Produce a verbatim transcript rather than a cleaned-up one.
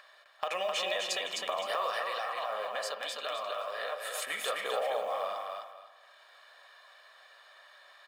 Har du nogle generende ting i din bag? Jo, her i langt, og masser af biler, og fly, der flyver over.